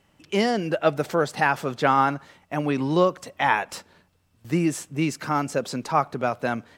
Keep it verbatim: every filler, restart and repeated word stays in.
end of the first half of John, and we looked at these, these concepts and talked about them.